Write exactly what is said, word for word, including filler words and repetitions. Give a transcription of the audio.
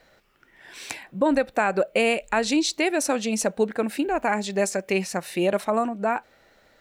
Bom, deputado, é, a gente teve essa audiência pública no fim da tarde dessa terça-feira, falando da